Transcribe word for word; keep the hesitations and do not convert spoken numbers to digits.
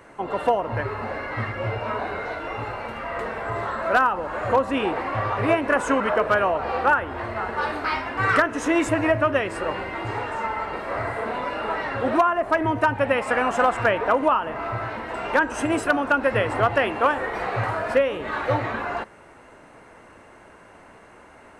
Forte. Bravo, così. Rientra subito però. Vai. Gancio sinistro e diretto destro. Uguale, fai montante destra che non se lo aspetta. Uguale. Gancio sinistro e montante destro. Attento, eh. Sì.